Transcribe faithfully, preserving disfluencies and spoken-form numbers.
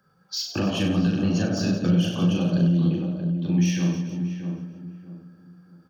Справжня модернізація перешкоджатиме їй, тому що